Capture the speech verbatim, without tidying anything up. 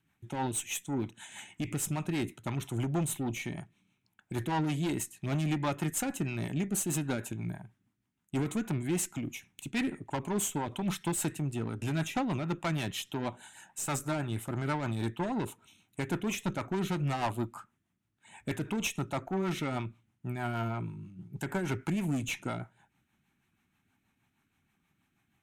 ритуалы существуют, и посмотреть, потому что в любом случае ритуалы есть, но они либо отрицательные, либо созидательные. И вот в этом весь ключ. Теперь к вопросу о том, что с этим делать. Для начала надо понять, что создание и формирование ритуалов – это точно такой же навык, это точно такое же, э, такая же привычка.